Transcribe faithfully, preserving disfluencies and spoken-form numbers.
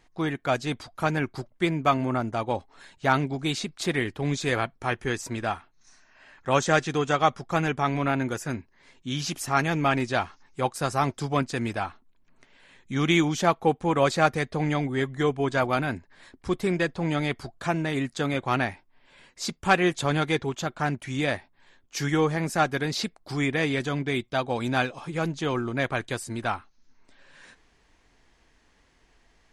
십구 일까지 북한을 국빈 방문한다고 양국이 십칠 일 동시에 바, 발표했습니다. 러시아 지도자가 북한을 방문하는 것은 이십사 년 만이자 역사상 두 번째입니다. 유리 우샤코프 러시아 대통령 외교보좌관은 푸틴 대통령의 북한 내 일정에 관해 십팔 일 저녁에 도착한 뒤에 주요 행사들은 십구 일에 예정돼 있다고 이날 현지 언론에 밝혔습니다.